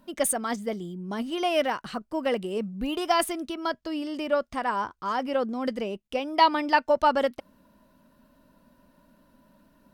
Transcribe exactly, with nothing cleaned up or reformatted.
ಆಧುನಿಕ ಸಮಾಜ್ದಲ್ಲಿ ಮಹಿಳೆಯರ ಹಕ್ಕುಗಳ್ಗೆ ಬಿಡಿಗಾಸಿನ್ ಕಿಮ್ಮತ್ತೂ ಇಲ್ದಿರೋ ಥರ ಆಗಿರೋದ್ ನೋಡುದ್ರೆ ಕೆಂಡಾಮಂಡ್ಲ ಕೋಪ ಬರುತ್ತೆ.